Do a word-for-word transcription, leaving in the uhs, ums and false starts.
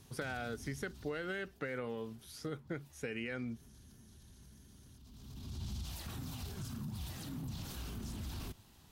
O sea, sí se puede, pero serían...